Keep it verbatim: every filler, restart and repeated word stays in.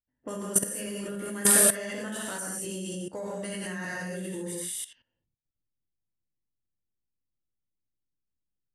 Quando você tem um grupinho mais seleto, é mais fácil de coordenar os gostos.